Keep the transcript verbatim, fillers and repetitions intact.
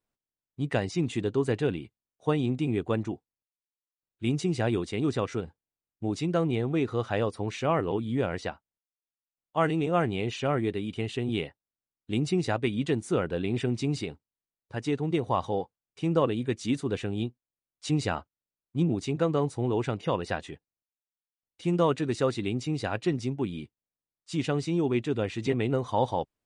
你感兴趣的都在这里，欢迎订阅关注。林青霞有钱又孝顺，母亲当年为何还要从十二楼一跃而下？二零零二年十二月的一天深夜，林青霞被一阵刺耳的铃声惊醒。她接通电话后，听到了一个急促的声音：“青霞，你母亲刚刚从楼上跳了下去。”听到这个消息，林青霞震惊不已，既伤心又为这段时间没能好好